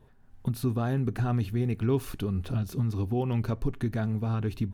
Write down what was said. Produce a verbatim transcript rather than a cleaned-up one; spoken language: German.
Und zuweilen bekam ich wenig Luft, und als unsere Wohnung kaputt gegangen war durch die